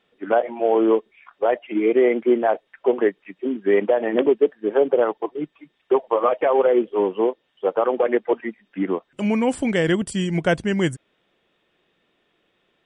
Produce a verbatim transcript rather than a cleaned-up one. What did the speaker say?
July Moyo, Vachiere, na Comrade Zenda, and able to the Central Committee, Dok Bavacha Ura is also, Zakarongwane Police Bureau. Munofunga ere kuti mukati memwedzi